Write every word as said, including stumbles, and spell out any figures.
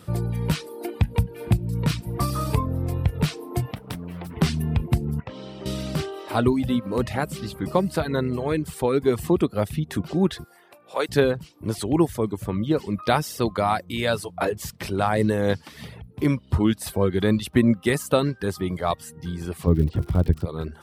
Hallo ihr Lieben und herzlich willkommen zu einer neuen Folge Fotografie tut gut. Heute eine Solo-Folge von mir und das sogar eher so als kleine Impulsfolge, denn ich bin gestern, deswegen gab es diese Folge nicht am Freitag, sondern